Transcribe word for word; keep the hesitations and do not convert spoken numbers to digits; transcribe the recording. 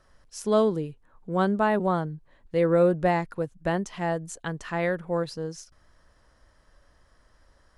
Slowly, one by one, they rode back with bent heads on tired horses.